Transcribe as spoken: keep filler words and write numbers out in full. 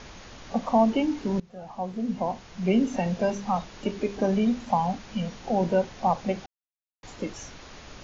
According to the Housing Board, brain centers are typically found in older public estates.